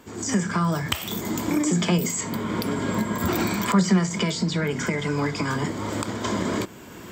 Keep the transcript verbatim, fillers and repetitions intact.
It's his collar. It's his case. Force Investigation's already cleared him working on it.